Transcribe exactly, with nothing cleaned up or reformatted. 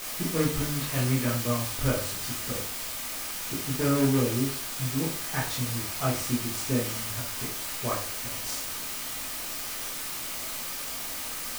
He opened Henry Dunbar's purse as he spoke, but the girl rose and looked at him with icy disdain in her fixed white face.